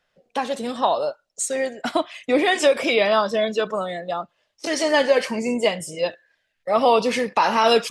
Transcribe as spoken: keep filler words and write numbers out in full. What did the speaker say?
大学挺好的，所以有些人觉得可以原谅，有些人觉得不能原谅，所以现在就在重新剪辑，然后就是把他的